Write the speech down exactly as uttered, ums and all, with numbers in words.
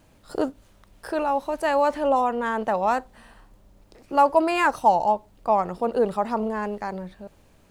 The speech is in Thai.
คือคือเราเข้าใจว่าเธอรอนานแต่ว่าเราก็ไม่อยากขอออกก่อนคนอื่นเขาทำงานกันนะเธอ